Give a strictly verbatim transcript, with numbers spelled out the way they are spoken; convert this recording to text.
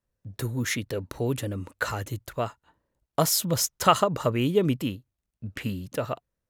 दूषितभोजनं खादित्वा अस्वस्थः भवेयमिति भीतः।